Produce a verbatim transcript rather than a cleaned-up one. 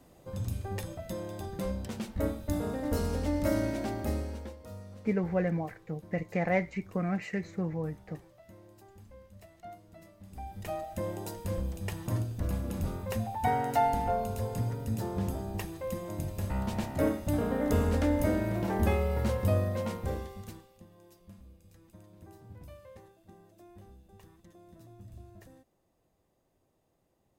Chi lo vuole morto, perché Reggie conosce il suo volto.